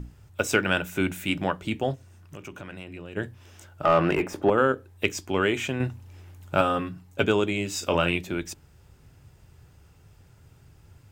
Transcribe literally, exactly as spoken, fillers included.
a certain amount of food feed more people, which will come in handy later. Um, the explorer exploration um, abilities allow you to explore